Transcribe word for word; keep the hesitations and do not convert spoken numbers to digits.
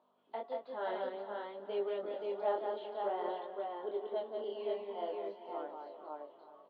At the time, they were an established brand with a twenty-year head start.